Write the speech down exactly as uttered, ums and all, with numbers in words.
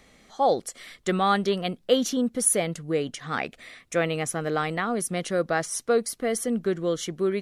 halt, demanding an eighteen percent wage hike. Joining us on the line now is Metro Bus spokesperson Goodwill Shiburi.